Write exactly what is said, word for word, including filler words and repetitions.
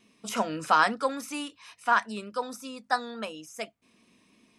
重返公司發現公司燈未熄